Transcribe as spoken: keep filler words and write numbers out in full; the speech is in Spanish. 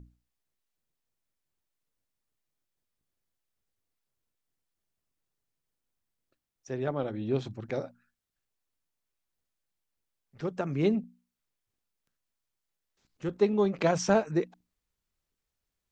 Sería maravilloso, porque ah, yo también, yo tengo en casa de,